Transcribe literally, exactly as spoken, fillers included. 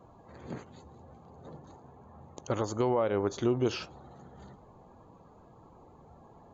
разговаривать любишь